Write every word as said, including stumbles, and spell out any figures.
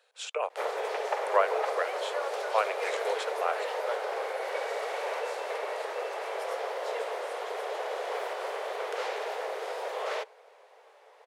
Stop. Reinhold growls, finding his voice at last.